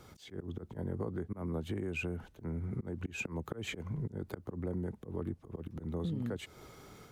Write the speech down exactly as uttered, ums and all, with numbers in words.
uzdatniania wody. Mam nadzieję, że w tym najbliższym okresie te problemy powoli, powoli będą znikać.